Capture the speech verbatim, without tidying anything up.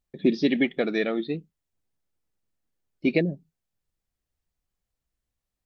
फिर से रिपीट कर दे रहा हूँ इसे। ठीक है ना।